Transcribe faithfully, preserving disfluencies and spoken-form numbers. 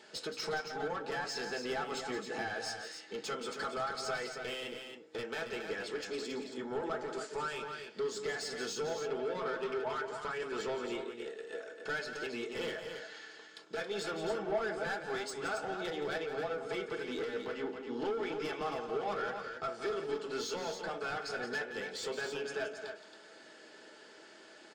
to trap more gases than the atmosphere has in terms of carbon dioxide and, and methane gas, which means you, you're more likely to find those gases dissolve in the water than you are to find them dissolve in the, uh, present in the air. That means that when water evaporates, not only are you adding water vapor to the air, but you're lowering the amount of water available to dissolve carbon dioxide and methane. So that means that